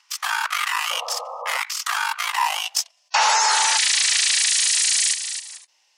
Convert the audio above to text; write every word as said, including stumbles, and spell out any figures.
Exterminate! Exterminate!